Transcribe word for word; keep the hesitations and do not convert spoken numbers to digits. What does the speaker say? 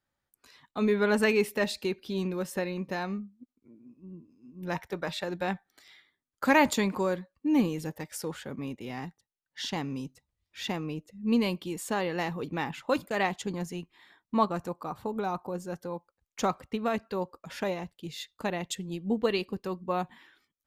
Amiből az egész testkép kiindul szerintem legtöbb esetben. Karácsonykor ne nézzetek social médiát. Semmit. Semmit. Mindenki szarja le, hogy más hogy karácsonyozik, magatokkal foglalkozzatok, csak ti vagytok a saját kis karácsonyi buborékotokba,